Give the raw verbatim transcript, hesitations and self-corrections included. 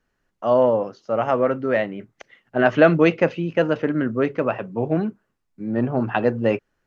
اه الصراحة برضو يعني، انا افلام بويكا في كذا فيلم البويكا بحبهم، منهم حاجات زي